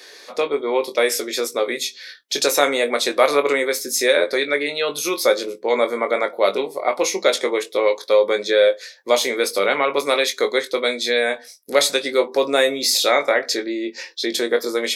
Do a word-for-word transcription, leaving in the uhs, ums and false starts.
To by było tutaj sobie się zastanowić, czy czasami jak macie bardzo dobrą inwestycję, to jednak jej nie odrzucać, bo ona wymaga nakładów, a poszukać kogoś, kto, kto będzie waszym inwestorem, albo znaleźć kogoś, kto będzie właśnie takiego podnajmistrza, tak, czyli, czyli człowieka, który zajmie się